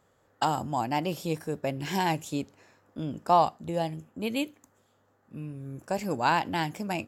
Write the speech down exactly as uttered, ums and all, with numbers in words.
เอ่อหมอนัดอีกทีคือเป็นห้าอาทิตย์อืมก็เดือนนิดๆอืมก็ถือว่านานขึ้นมา